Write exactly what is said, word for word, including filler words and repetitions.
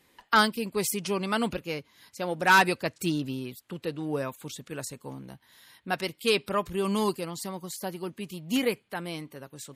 anche in questi giorni, ma non perché siamo bravi o cattivi, tutte e due, o forse più la seconda, ma perché proprio noi che non siamo stati colpiti direttamente da questo